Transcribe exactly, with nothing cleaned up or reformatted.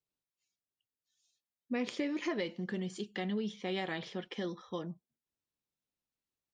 Mae'r llyfr hefyd yn cynnwys ugain o weithiau eraill o'r cylch hwn.